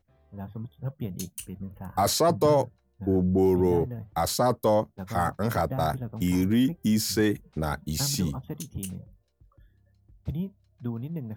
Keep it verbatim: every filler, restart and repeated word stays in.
แล้วสมมติเขาเปลี่ยนอีกเปลี่ยนเป็นสาม asatọ ugboro asatọ ha nhata iri ise na isiiทีนี้ดูนิดนึงนะ